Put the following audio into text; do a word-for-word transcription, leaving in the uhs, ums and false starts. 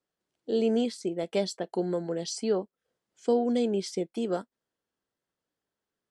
L'inici d'aquesta commemoració fou una iniciativa